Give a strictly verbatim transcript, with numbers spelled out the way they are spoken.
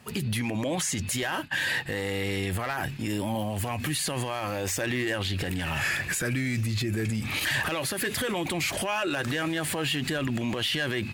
Et du moment c'est Tia, et voilà, on va en plus savoir. Salut R J Kanyara. Salut D J Daddy. Alors ça fait très longtemps, je crois, la dernière fois j'étais à Lubumbashi avec